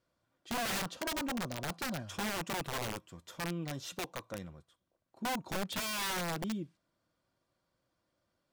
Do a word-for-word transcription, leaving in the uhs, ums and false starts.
지금 한 천억 원 정도 남았잖아요. 천억 원 좀 더 남았죠. 천 한 십억 가까이 남았죠. 그 검찰이